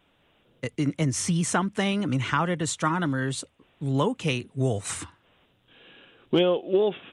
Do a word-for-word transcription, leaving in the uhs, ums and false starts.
and, and see something? I mean, how did astronomers locate Wolf? Well, Wolf